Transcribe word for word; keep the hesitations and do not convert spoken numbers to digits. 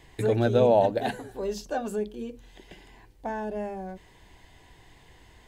Como aqui, a da Olga. Pois estamos aqui para